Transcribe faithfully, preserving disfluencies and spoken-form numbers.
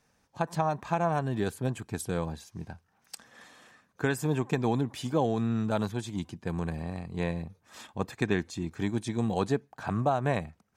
화창한 파란 하늘이었으면 좋겠어요 하셨습니다. 그랬으면 좋겠는데 오늘 비가 온다는 소식이 있기 때문에 예 어떻게 될지 그리고 지금 어제 간밤에